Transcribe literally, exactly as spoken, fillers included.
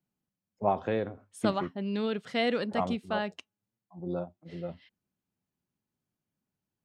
صباح الخير، كيفك؟ صباح النور، بخير وأنت عامل إيه الأخبار؟ كيفك؟ الحمد لله، الحمد لله.